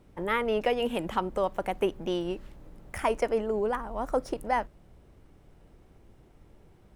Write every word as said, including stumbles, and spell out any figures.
หน้านี้ก็ยังเห็นทำตัวปกติดีใครจะไปรู้ล่ะว่าเขาคิดแบบ